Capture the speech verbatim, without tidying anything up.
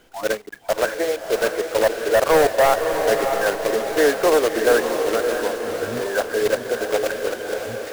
poder ingresar la gente, no hay que probarse la ropa, no hay que tener alcohol en gel, todo lo que ya venimos hablando con la Federación de Comercio.